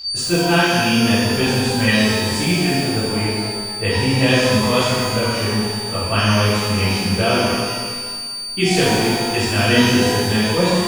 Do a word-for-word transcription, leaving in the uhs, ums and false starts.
This does not mean that the businessman is deceived into the belief that he has some cost of production of final explanation value. He simply is not interested in that question.